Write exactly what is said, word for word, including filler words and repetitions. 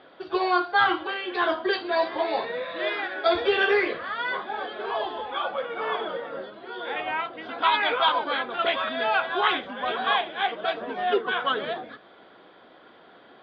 It's going first. We ain't got to flip no coin. Let's get it in. Chicago Battleground, the basement is crazy right now. The basement is super crazy.